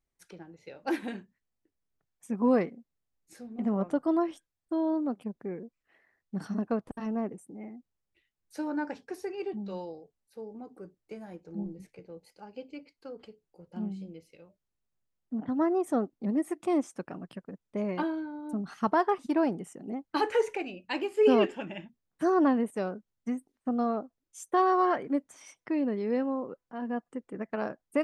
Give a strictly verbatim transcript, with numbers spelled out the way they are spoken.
きなんですよ。すごい。そう、なえ、でもんか、男の人の曲、なかなか歌えないですね。そう、なんか低すぎるうん。と、そう、うまく出ないと思うんでうん。すけど、ちょっと上げていくと結構楽しいんうん。ですよ。でもたまにその米津玄師とかの曲っあて、そのー幅が広いんですよね。あ、確かに、上げすぎそう、るとね。そうなんですよ。じ、その、下はめっちゃ低いのに上も上がってて、だから全